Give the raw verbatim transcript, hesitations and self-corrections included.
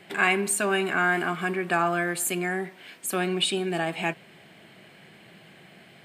I'm sewing on a one hundred dollar Singer sewing machine that I've had